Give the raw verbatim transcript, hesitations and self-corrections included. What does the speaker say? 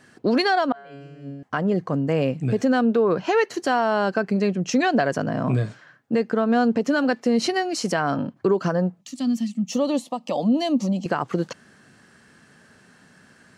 우리나라만 아닐 건데 네. 베트남도 해외 투자가 굉장히 좀 중요한 나라잖아요. 네. 근데 그러면 베트남 같은 신흥 시장으로 가는 투자는 사실 좀 줄어들 수밖에 없는 분위기가 앞으로도